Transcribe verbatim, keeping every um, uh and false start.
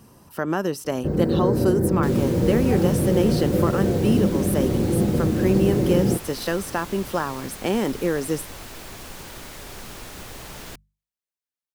For Mother's Day, then Whole Foods Market. They're your destination for unbeatable savings. From premium gifts to show-stopping flowers and irresistible